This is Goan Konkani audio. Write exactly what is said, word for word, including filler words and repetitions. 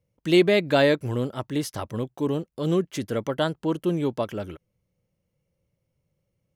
प्लेबॅक गायक म्हणून आपली स्थापणूक करून अनूज चित्रपटांत परतून येवपाक लागलो.